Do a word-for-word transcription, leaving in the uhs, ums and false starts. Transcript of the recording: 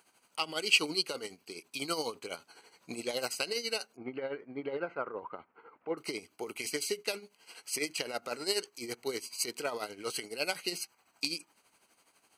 amarilla únicamente y no otra, ni la grasa negra ni la, ni la grasa roja. ¿Por qué? Porque se secan, se echan a perder y después se traban los engranajes y